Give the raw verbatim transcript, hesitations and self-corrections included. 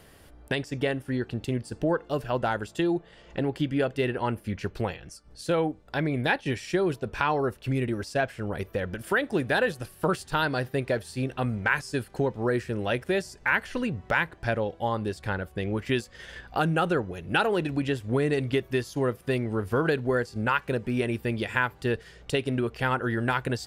Thanks again for your continued support of Helldivers two, and we'll keep you updated on future plans. So, I mean, that just shows the power of community reception right there, but frankly, that is the first time I think I've seen a massive corporation like this actually backpedal on this kind of thing, which is another win. Not only did we just win and get this sort of thing reverted where it's not going to be anything you have to take into account, or you're not going to